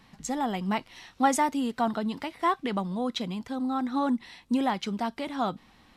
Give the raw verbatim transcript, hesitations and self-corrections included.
rất là lành mạnh. Ngoài ra thì còn có những cách khác để bỏng ngô trở nên thơm ngon hơn, như là chúng ta kết hợp